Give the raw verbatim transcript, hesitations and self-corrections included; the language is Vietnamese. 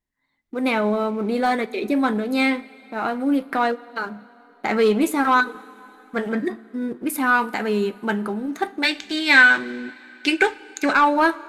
Bữa nào ờ, mình đi lên là chỉ cho mình nữa nha. Trời ơi muốn đi coi quá à. Tại vì biết sao không? Mình mình thích ừ, biết sao không? Tại vì mình cũng thích mấy cái ờ, kiến trúc châu Âu á.